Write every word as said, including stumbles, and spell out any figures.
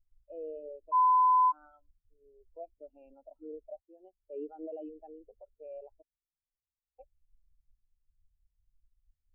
eh, que eh, puestos en otras administraciones se iban del ayuntamiento porque la